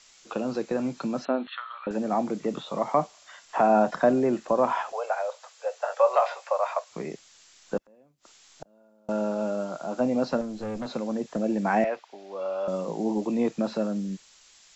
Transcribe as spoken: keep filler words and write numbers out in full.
كلام زي كده ممكن مثلا تشغل اغاني لعمرو دياب الصراحه، هتخلي الفرح ولع يا اسطى بجد، هتولع في الفرح حرفيا. آه، اغاني مثلا زي مثلا اغنيه تملي معاك و- واغنيه مثلا